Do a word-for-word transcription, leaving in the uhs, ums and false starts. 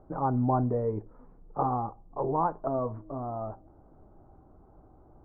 on Monday, uh, a lot of uh,